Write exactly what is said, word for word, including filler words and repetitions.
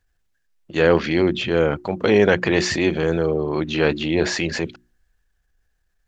E aí eu vi o dia, acompanhei, né? Cresci vendo o dia a dia, assim, sempre